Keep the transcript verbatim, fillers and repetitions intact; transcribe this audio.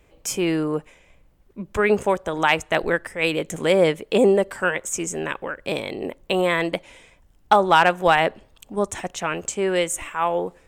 to bring forth the life that we're created to live in the current season that we're in. And a lot of what we'll touch on too is how